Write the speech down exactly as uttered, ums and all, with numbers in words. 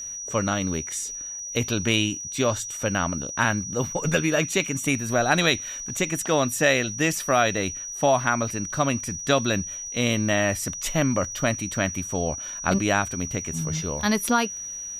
for nine weeks. It'll be just phenomenal, and they'll be like chicken's teeth as well. Anyway, the tickets go on sale this Friday for Hamilton, coming to Dublin in uh, September twenty twenty-four. I'll be after me tickets mm-hmm. for sure. And it's like